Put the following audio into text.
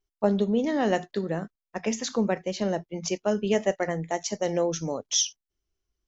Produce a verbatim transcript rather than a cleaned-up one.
Quan domina la lectura, aquesta es converteix en la principal via d'aprenentatge de nous mots.